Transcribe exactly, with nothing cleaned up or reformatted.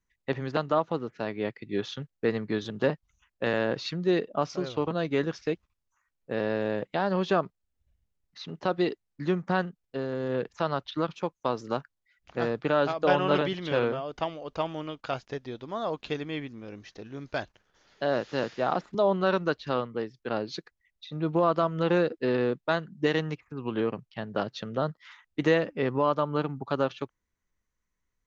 Hepimizden daha fazla saygı hak ediyorsun benim gözümde. Ee, şimdi asıl Eyvallah. soruna gelirsek, ee, yani hocam, şimdi tabii lümpen ee, sanatçılar çok fazla. Heh. Ee, birazcık Ha, da ben onu onların bilmiyorum çağı. ya. O Tam o tam onu kastediyordum ama o kelimeyi bilmiyorum işte. Lümpen. Evet, evet, ya aslında onların da çağındayız birazcık. Şimdi bu adamları e, ben derinliksiz buluyorum kendi açımdan. Bir de e, bu adamların bu kadar çok